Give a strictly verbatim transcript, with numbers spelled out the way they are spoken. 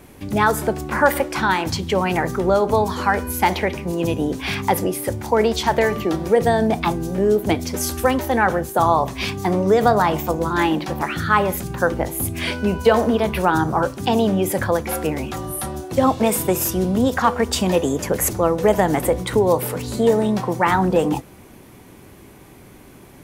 Now's the perfect time to join our global heart-centered community as we support each other through rhythm and movement to strengthen our resolve and live a life aligned with our highest purpose. You don't need a drum or any musical experience. Don't miss this unique opportunity to explore rhythm as a tool for healing, grounding,